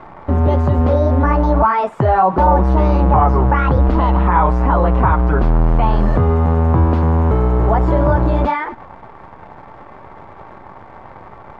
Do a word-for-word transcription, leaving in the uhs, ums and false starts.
Bitches need money, Y S L, gold chain, Maserati, penthouse, helicopter, fame. What you looking at?